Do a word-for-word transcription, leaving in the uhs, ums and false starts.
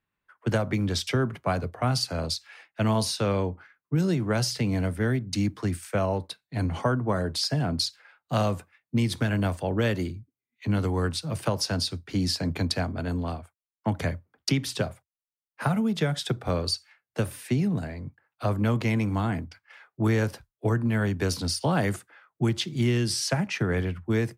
without being disturbed by the process, and also really resting in a very deeply felt and hardwired sense of needs met enough already. In other words, a felt sense of peace and contentment and love. Okay, deep stuff. How do we juxtapose the feeling of no gaining mind with ordinary business life, which is saturated with